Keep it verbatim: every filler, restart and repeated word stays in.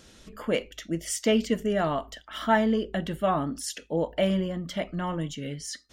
equipped with state-of-the-art, highly advanced or alien technologies.